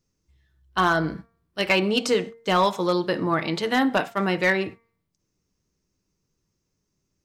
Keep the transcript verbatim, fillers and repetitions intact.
Um, like I need to delve a little bit more into them, but from my very